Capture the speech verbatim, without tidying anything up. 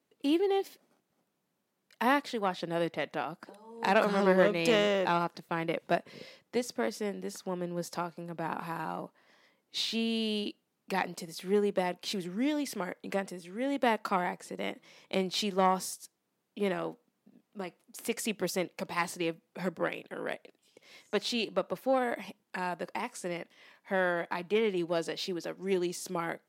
even if I actually watched another TED Talk. Oh, I don't remember her name. It. I'll have to find it. But this person, this woman was talking about how she got into this really bad, she was really smart and got into this really bad car accident, and she lost, you know, like sixty percent capacity of her brain, or right. But she, but before uh, the accident, her identity was that she was a really smart